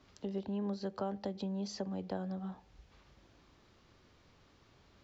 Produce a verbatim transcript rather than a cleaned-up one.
верни музыканта дениса майданова